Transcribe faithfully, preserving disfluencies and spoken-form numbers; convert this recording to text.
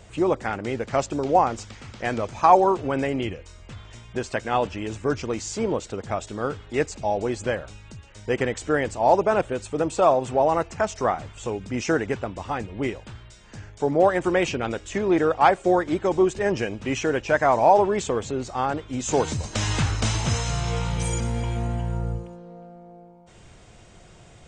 fuel economy the customer wants, and the power when they need it. This technology is virtually seamless to the customer. It's always there. They can experience all the benefits for themselves while on a test drive, so be sure to get them behind the wheel. For more information on the two liter i four EcoBoost engine, be sure to check out all the resources on eSourcebook.